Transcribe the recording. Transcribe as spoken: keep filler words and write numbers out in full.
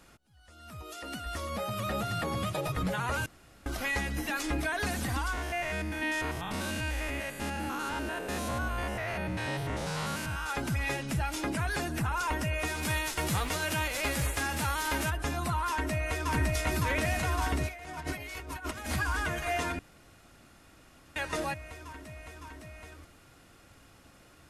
जंगल जंगल झाड़े में हम रहे सदा रजवाड़े में